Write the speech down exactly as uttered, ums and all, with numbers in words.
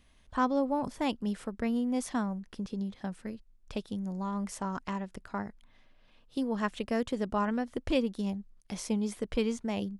"Pablo won't thank me for bringing this home," continued Humphrey, taking the long saw out of the cart. "He will have to go to the bottom of the pit again as soon as the pit is made."